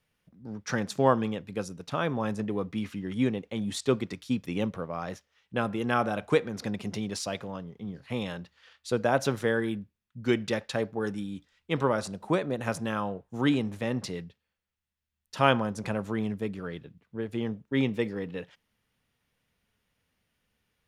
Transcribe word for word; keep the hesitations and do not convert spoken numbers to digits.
transforming it because of the timelines into a beefier unit, and you still get to keep the improvise. Now the now that equipment's going to continue to cycle on your in your hand. So that's a very good deck type where the improvise and equipment has now reinvented timelines and kind of reinvigorated re- reinvigorated it.